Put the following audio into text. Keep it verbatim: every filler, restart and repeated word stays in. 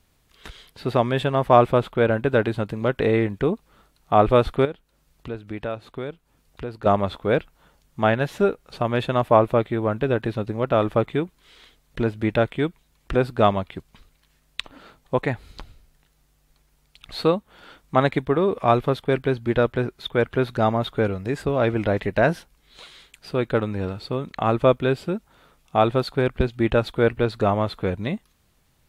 So summation of alpha square ante that is nothing but a into alpha square plus beta square plus gamma square minus uh, summation of alpha cube ante that is nothing but alpha cube plus beta cube plus gamma cube. Okay. So మనకి ఇప్పుడు alpha square plus beta plus square plus gamma square ఉంది. So I will write it as, so ఇక్కడ ఉంది కదా, so alpha plus alpha square plus beta square plus gamma స్క్వేర్ని